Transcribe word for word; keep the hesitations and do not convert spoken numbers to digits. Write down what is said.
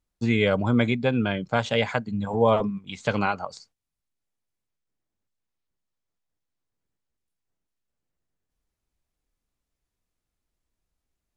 دي مهمة جدا، ما ينفعش أي حد إن هو يستغنى عنها أصلا.